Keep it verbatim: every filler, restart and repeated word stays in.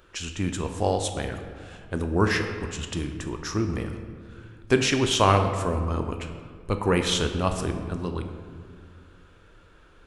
which is due to a false man, and the worship which is due to a true man. Then she was silent for a moment, but Grace said nothing, and Lily